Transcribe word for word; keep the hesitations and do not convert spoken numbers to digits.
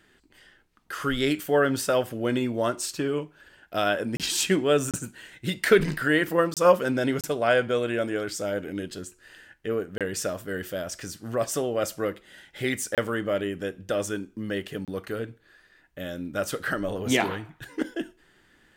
create for himself when he wants to. Uh, and the issue was he couldn't create for himself, and then he was a liability on the other side, and it just it went very south very fast because Russell Westbrook hates everybody that doesn't make him look good, and that's what Carmelo was yeah. doing.